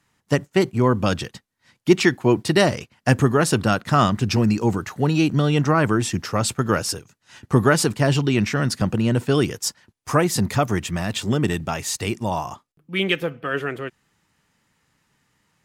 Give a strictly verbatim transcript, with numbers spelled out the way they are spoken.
that fit your budget. Get your quote today at Progressive dot com to join the over twenty-eight million drivers who trust Progressive. Progressive Casualty Insurance Company and Affiliates. Price and coverage match limited by state law. We can get to Bergeron towards